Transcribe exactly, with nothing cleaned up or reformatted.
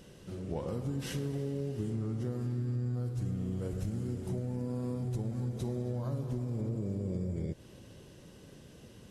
وأبشروا بالجنة التي كنتم توعدون